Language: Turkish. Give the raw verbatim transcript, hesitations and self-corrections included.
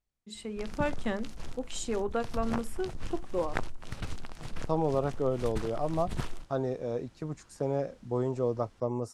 bir şey yaparken o kişiye odaklanması çok doğal. Tam olarak öyle oluyor ama hani e, iki buçuk sene boyunca odaklanması